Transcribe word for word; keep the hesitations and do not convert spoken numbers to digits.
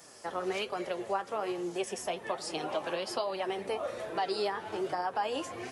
Error médico entre un cuatro y un dieciséis por ciento, pero eso obviamente varía en cada país.